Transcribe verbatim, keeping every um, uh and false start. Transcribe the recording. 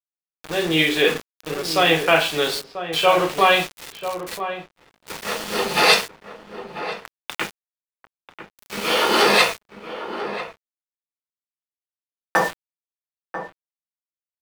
Then use it in the same fashion as shoulder plane, shoulder plane.